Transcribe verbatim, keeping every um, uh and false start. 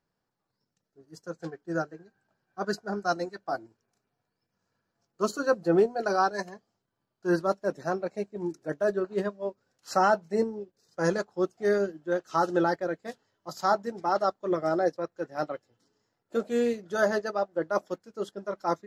तो इस तरह से मिट्टी डालेंगे। अब इसमें हम डालेंगे पानी। दोस्तों जब जमीन में लगा रहे हैं तो इस बात का ध्यान रखें कि गड्ढा जो भी है वो सात दिन पहले खोद के जो है खाद मिला के रखें और सात दिन बाद आपको लगाना, इस बात का ध्यान रखें। क्योंकि जो है जब आप गड्ढा खोदते तो उसके अंदर काफी